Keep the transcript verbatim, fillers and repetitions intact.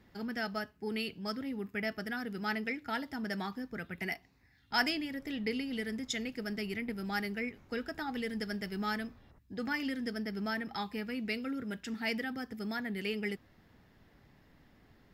அகமதாபாத், புனே, மதுரை உட்பட பதினாறு விமானங்கள் காலதாமதமாக புறப்பட்டன. அதே நேரத்தில் டெல்லியிலிருந்து சென்னைக்கு வந்த இரண்டு விமானங்கள், கொல்கத்தாவிலிருந்து வந்த விமானம், துபாயிலிருந்து வந்த விமானம் ஆகியவை பெங்களூர் மற்றும் ஹைதராபாத் விமான நிலையங்களுக்கு